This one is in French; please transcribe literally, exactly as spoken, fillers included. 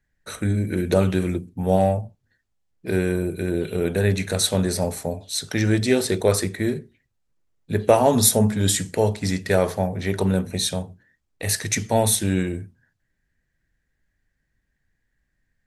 cru euh, dans le développement, euh, euh, euh, dans l'éducation des enfants. Ce que je veux dire, c'est quoi? C'est que les parents ne sont plus le support qu'ils étaient avant. J'ai comme l'impression. Est-ce que tu penses, euh,